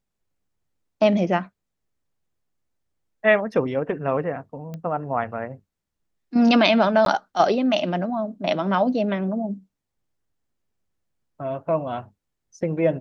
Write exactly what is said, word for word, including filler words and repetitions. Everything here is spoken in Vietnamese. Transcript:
Em thấy sao? Em cũng chủ yếu tự nấu thôi ạ, cũng không ăn ngoài mấy. Ừ, nhưng mà em vẫn đang ở, ở với mẹ mà đúng không? Mẹ vẫn nấu cho em ăn đúng không? Ờ, không à, sinh viên